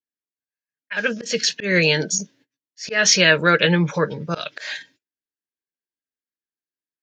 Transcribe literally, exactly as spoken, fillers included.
Out of this experience, Xia Xia wrote an important book.